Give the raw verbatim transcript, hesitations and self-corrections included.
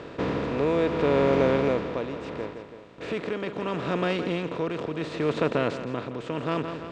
Ну, это, наверное, политика. فکر میکنم همه این کار خود سیاست است. محبوسان هم